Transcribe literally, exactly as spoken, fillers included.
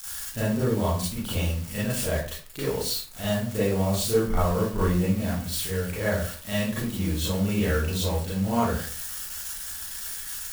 then their lungs became, in effect, gills, and they lost their power of breathing atmospheric air, and could use only air dissolved in water.